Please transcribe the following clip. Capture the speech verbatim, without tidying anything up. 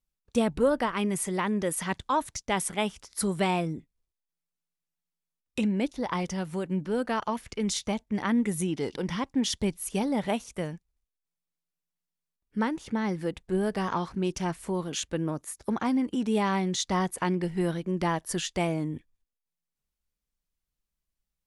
Der Bürger eines Landes hat oft das Recht zu wählen. Im Mittelalter wurden Bürger oft in Städten angesiedelt und hatten spezielle Rechte. Manchmal wird Bürger auch metaphorisch benutzt, um einen idealen Staatsangehörigen darzustellen.